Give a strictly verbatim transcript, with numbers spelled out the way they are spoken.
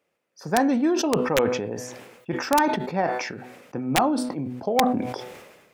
So then the usual approach is you try to capture the most important